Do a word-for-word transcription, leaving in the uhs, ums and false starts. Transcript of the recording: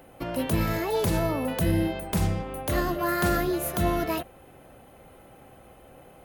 って大丈夫かわいそうだ